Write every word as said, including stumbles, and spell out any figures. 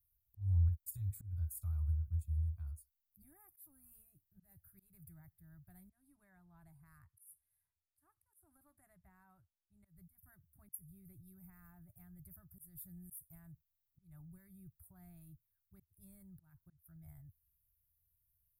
along with staying true to that style that it originated as. You're actually the creative director, but I know you wear a lot of hats. Talk to us a little bit about, you know, the different points of view that you have and the different positions and, you know, where you play within Blackwood for Men.